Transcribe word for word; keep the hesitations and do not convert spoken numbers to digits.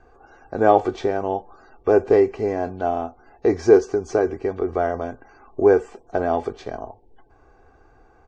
an alpha channel, but they can uh, exist inside the GIMP environment with an alpha channel.